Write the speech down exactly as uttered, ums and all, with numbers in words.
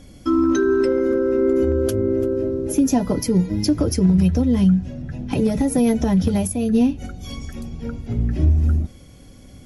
Xin chào cậu chủ, chúc cậu chủ một ngày tốt lành. Hãy nhớ thắt dây an toàn khi lái xe nhé.